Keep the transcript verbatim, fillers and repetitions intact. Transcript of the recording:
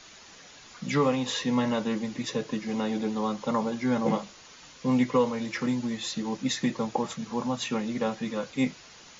Giovanissima, è nata il ventisette gennaio del novantanove a Genova, un diploma in liceo linguistico, iscritta a un corso di formazione di grafica e